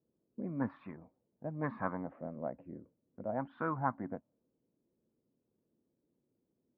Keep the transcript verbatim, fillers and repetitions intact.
We miss you, and miss having a friend like you, and I am so happy that